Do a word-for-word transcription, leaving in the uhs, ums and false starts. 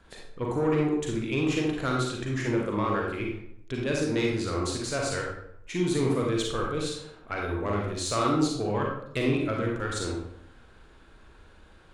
according to the ancient constitution of the monarchy, to designate his own successor, choosing for this purpose either one of his sons or any other person.